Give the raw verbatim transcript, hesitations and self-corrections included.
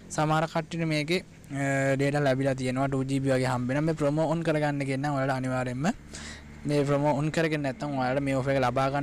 සමහර කට්ටියට මේකේ data ලැබිලා තියෙනවා two G B වගේ හම්බ වෙනවා. මේ promo on කරගන්න කියන නම් ඔයාලා අනිවාර්යයෙන්ම මේ promo on කරගෙන නැත්නම් ඔයාලා මේ offer එක ලබා ගන්න